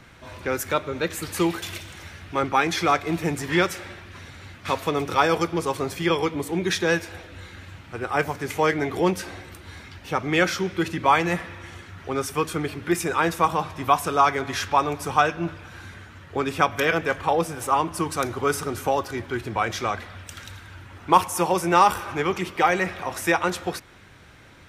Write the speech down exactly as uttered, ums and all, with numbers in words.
Ich habe jetzt gerade beim Wechselzug meinen Beinschlag intensiviert, habe von einem Dreier-Rhythmus auf einen Vierer-Rhythmus umgestellt. Hat einfach den folgenden Grund: Ich habe mehr Schub durch die Beine und es wird für mich ein bisschen einfacher, die Wasserlage und die Spannung zu halten. Und ich habe während der Pause des Armzugs einen größeren Vortrieb durch den Beinschlag. Macht es zu Hause nach, eine wirklich geile, auch sehr anspruchsvolle